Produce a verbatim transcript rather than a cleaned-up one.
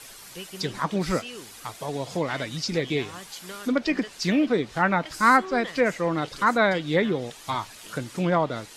警察故事啊，包括后来的一系列电影。那么这个警匪片呢，它在这时候呢，它的也有啊很重要的